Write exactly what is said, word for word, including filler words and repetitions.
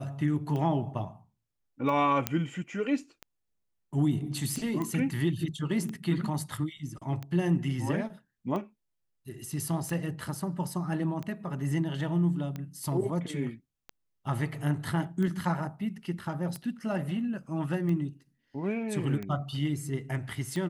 Ah, t'es au courant ou pas? La ville futuriste? Oui, tu sais, Ok. cette ville futuriste qu'ils Mhm. construisent en plein Ouais. désert, Ouais. c'est censé être à cent pour cent alimenté par des énergies renouvelables, sans Ok. voiture, avec un train ultra rapide qui traverse toute la ville en vingt minutes. Sur le Ouais. papier, c'est impressionnant.